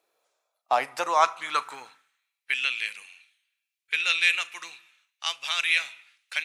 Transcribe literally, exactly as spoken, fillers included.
ఆ ఇద్దరు ఆత్మీయులకు పిల్లలు లేరు. పిల్లలు లేనప్పుడు ఆ భార్య